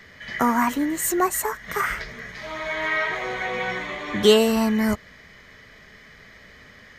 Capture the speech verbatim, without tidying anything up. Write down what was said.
終わりにしましょうか。ゲーム